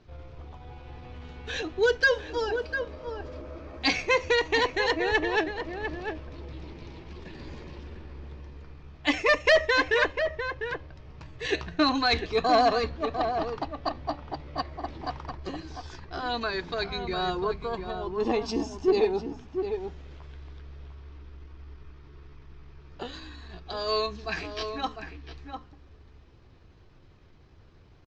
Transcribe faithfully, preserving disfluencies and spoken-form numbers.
What the fuck? What the fuck? Oh my god. Oh my fucking oh god. My what fucking the god. hell did I just do? Oh my oh god. My god.